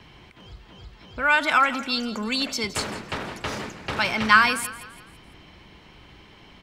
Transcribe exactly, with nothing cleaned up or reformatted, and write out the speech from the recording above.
We're already, already being greeted by a nice